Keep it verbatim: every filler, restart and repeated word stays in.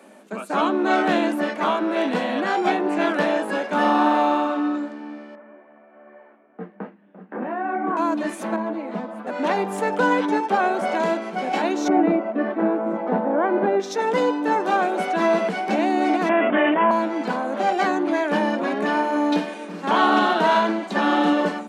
For summer is a coming in and winter is a gone. There are the Spaniards that made so great a boaster, that they shall eat the goose feather and we shall eat the roaster. In every land, oh, the land wherever we go.